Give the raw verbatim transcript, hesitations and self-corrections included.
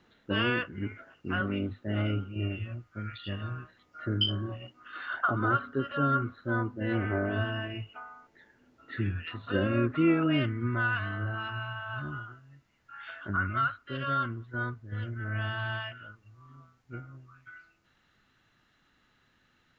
Let me, let me stay here for just tonight. I must have done something right to deserve you in my life. I must have done something right.